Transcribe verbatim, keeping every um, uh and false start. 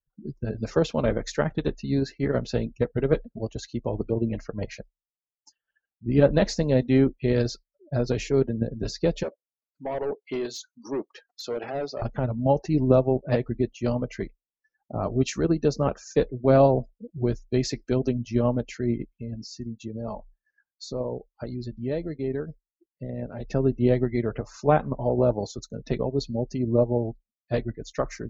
the, the first one I've extracted it to use. Here I'm saying get rid of it. We'll just keep all the building information. The uh, next thing I do is, as I showed in the, the SketchUp model, is grouped. So it has a kind of multi-level aggregate geometry, uh, which really does not fit well with basic building geometry in CityGML. So I use a deaggregator, and I tell the deaggregator to flatten all levels. So it's going to take all this multi-level aggregate structure